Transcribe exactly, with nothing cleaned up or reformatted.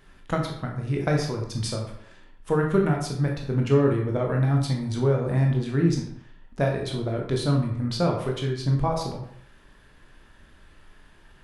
Consequently, he isolates himself, for he could not submit to the majority without renouncing his will and his reason, that is, without disowning himself, which is impossible.